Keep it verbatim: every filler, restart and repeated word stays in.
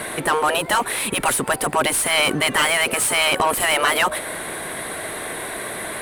y tan bonito, y por supuesto por ese detalle de que ese once de mayo